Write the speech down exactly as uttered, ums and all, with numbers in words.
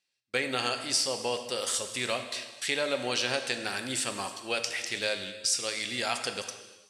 بينها إصابات خطيرة خلال مواجهات عنيفة مع قوات الاحتلال الإسرائيلي عقب